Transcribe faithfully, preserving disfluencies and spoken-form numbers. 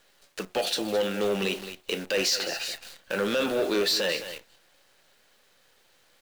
the bottom one normally in bass clef. And remember what we were saying.